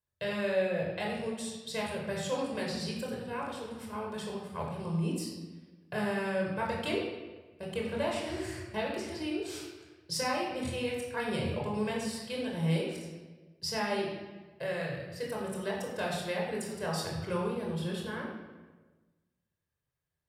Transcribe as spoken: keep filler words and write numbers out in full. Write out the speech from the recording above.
Uh, en ik moet zeggen, bij sommige mensen zie ik dat inderdaad, bij sommige vrouwen, bij sommige vrouwen helemaal niet. Uh, maar bij Kim, bij Kim Kardashian, heb ik het gezien. Zij negeert Kanye. Op het moment dat ze kinderen heeft, zij uh, zit dan met haar laptop thuis te werken. Dit vertelt ze aan Chloe en haar zus na.